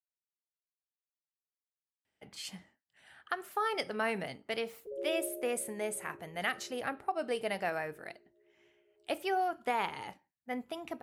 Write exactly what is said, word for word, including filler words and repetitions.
I'm fine at the moment, but if this, this, and this happen, then actually I'm probably going to go over it. If you're there, then think about